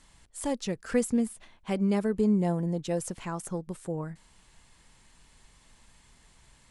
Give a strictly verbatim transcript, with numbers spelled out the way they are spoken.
Such a Christmas had never been known in the Joseph household before.